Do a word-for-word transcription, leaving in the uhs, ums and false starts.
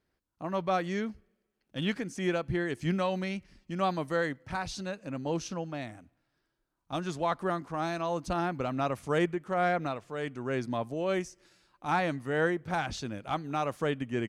I don't know about you, and you can see it up here. If you know me, you know I'm a very passionate and emotional man. I don't just walk around crying all the time, but I'm not afraid to cry. I'm not afraid to raise my voice. I am very passionate. I'm not afraid to get